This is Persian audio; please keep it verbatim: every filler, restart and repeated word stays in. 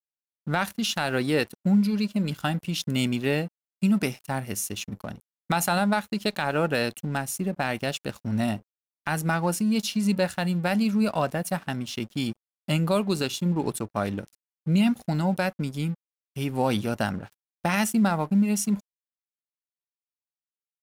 وقتی شرایط اونجوری که میخوایم پیش نمیره، اینو بهتر حسش میکنیم. مثلا وقتی که قراره تو مسیر برگشت به خونه از مغازه یه چیزی بخریم ولی روی عادت همیشگی انگار گذاشتیم رو اتوپایلوت. میایم خونه و بعد میگیم ای وای یادم رفت. بعضی مواقع میرسیم